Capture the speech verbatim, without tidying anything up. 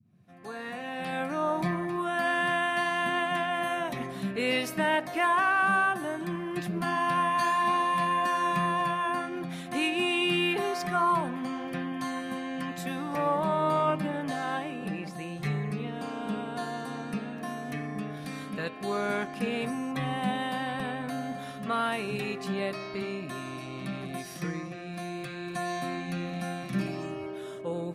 Where, oh, where is that gallant man? He is gone to organize the union, that working men might yet be free. Oh,